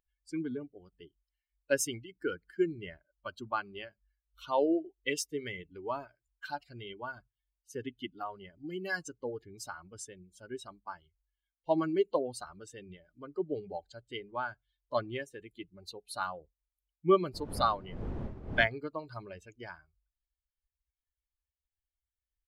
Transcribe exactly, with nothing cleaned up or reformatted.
ซึ่งเป็นเรื่องปกติแต่สิ่งที่เกิดขึ้นเนี่ยปัจจุบันเนี้ยเขา estimate หรือว่าคาดคะเนว่าเศรษฐกิจเราเนี่ยไม่น่าจะโตถึง สามเปอร์เซ็นต์ ซะด้วยซ้ำไปพอมันไม่โต สามเปอร์เซ็นต์ เนี่ยมันก็บ่งบอกชัดเจนว่าตอนนี้เศรษฐกิจมันซบเซาเมื่อมันซบเซาเนี่ยแบงก์ก็ต้องทำอะไรสักอย่าง